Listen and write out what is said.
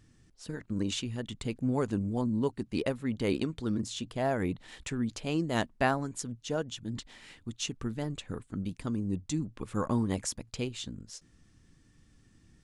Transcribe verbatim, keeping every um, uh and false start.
Certainly she had to take more than one look at the everyday implements she carried to retain that balance of judgment which should prevent her from becoming the dupe of her own expectations.